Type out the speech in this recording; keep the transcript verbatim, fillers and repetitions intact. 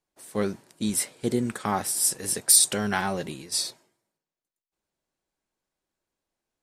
for these hidden costs as externalities.